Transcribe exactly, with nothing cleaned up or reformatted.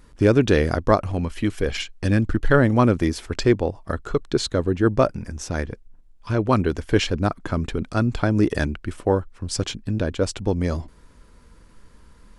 The other day I brought home a few fish, and in preparing one of these for table, our cook discovered your button inside it. I wonder the fish had not come to an untimely end before from such an indigestible meal.